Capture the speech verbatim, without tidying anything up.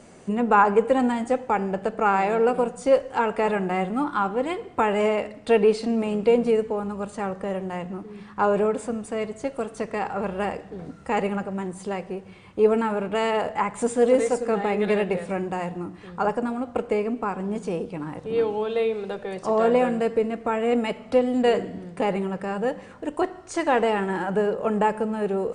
പിന്നെ ഭാഗ്യത്തിന് എന്താണെന്ന് വെച്ചാൽ പണ്ടത്തെ പ്രായമുള്ള കുറച്ച് ആൾക്കാരുണ്ടായിരുന്നു. അവർ പഴയ ട്രഡീഷൻ മെയിൻറ്റെയിൻ ചെയ്ത് പോകുന്ന കുറച്ച് ആൾക്കാരുണ്ടായിരുന്നു. അവരോട് സംസാരിച്ച് കുറച്ചൊക്കെ അവരുടെ കാര്യങ്ങളൊക്കെ മനസ്സിലാക്കി. ഈവൺ അവരുടെ ആക്സസറീസ് ഒക്കെ ഭയങ്കര ഡിഫറെൻ്റ് ആയിരുന്നു. അതൊക്കെ നമ്മൾ പ്രത്യേകം പറഞ്ഞ് ചെയ്യിക്കണമായിരുന്നു. ഓലയുണ്ട്, പിന്നെ പഴയ മെറ്റലിൻ്റെ കാര്യങ്ങളൊക്കെ. അത് ഒരു കൊച്ചു കടയാണ് അത് ഉണ്ടാക്കുന്ന ഒരു